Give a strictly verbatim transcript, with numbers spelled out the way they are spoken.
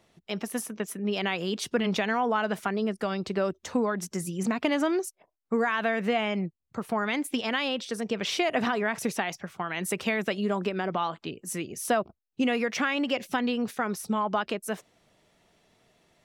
emphasis that's in the N I H, but in general, a lot of the funding is going to go towards disease mechanisms rather than performance. The N I H doesn't give a shit about your exercise performance. It cares that you don't get metabolic disease. So, you know, you're trying to get funding from small buckets of